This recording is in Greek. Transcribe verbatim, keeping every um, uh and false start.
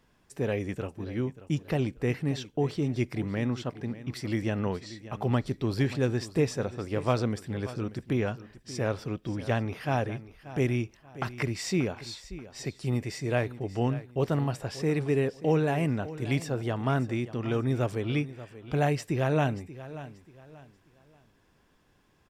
Ύστερα είδη τραγουδιού ή καλλιτέχνες όχι εγκεκριμένους από την υψηλή διανόηση. Ακόμα και το δύο χιλιάδες τέσσερα θα διαβάζαμε στην Ελευθεροτυπία, σε άρθρο του Γιάννη Χάρη, περί ακρισίας σε εκείνη τη σειρά εκπομπών, όταν μας τα σέρβιρε όλα ένα τη Λίτσα Διαμάντη, τον Λεωνίδα Βελή, πλάι στη γαλάνη.